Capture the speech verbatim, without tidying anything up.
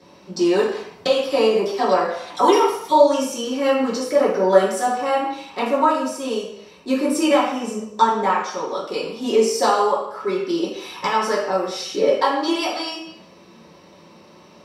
dude, aka the killer. And we don't fully see him, we just get a glimpse of him. And from what you see, you can see that he's unnatural looking. He is so creepy. And I was like, oh shit. Immediately,